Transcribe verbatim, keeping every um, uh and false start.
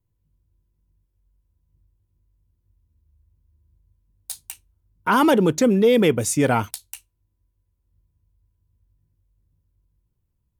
Ahmad mutum ne mai basira.